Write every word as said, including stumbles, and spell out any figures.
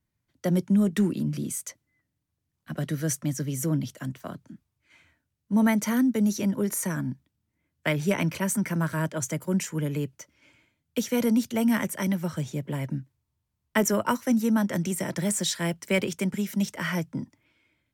damit nur du ihn liest. Aber du wirst mir sowieso nicht antworten. Momentan bin ich in Ulsan, weil hier ein Klassenkamerad aus der Grundschule lebt. Ich werde nicht länger als eine Woche hier bleiben. Also auch wenn jemand an diese Adresse schreibt, werde ich den Brief nicht erhalten.